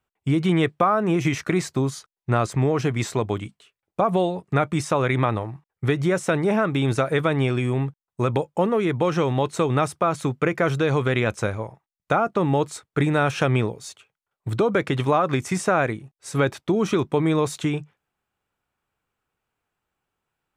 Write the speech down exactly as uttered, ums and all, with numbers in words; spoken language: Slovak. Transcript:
Jedine Pán Ježiš Kristus nás môže vyslobodiť. Pavol napísal Rimanom: Veď ja sa nehanbím za evanjelium, lebo ono je Božou mocou na spásu pre každého veriaceho. Táto moc prináša milosť. V dobe, keď vládli cisári, svet túžil po milosti